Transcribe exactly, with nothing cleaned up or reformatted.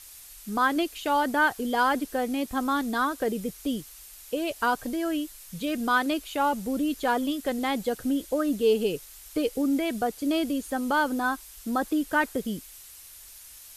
मानेकशॉ दा इलाज करने थमां नांह् करी दित्ती, एह् आखदे होई जे मानेकशॉ बुरी चाल्लीं कन्नै जख्मी होई गे हे ते उं'दे बचने दी संभावना मती घट्ट ही।